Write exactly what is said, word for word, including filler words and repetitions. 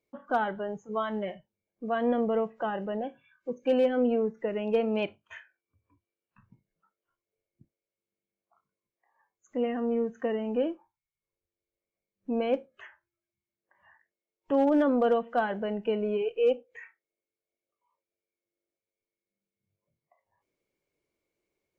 Carbon one है, one number of carbon है, उसके लिए हम यूज करेंगे मिथ। इसके लिए हम यूज करेंगे myth. To number of carbon के लिए इथ।